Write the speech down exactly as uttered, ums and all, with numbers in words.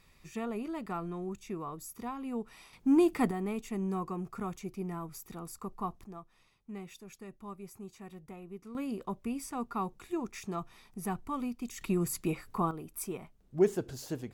žele ilegalno ući u Australiju, nikada neće nogom kročiti na australsko kopno. Nešto što je povjesničar David Lee opisao kao ključno za politički uspjeh koalicije. With the Pacific